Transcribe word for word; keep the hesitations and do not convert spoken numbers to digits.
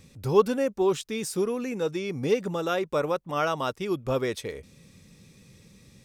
ધોધને પોષતી સુરુલી નદી મેઘમલાઈ પર્વતમાળામાંથી ઉદ્ભવે છે.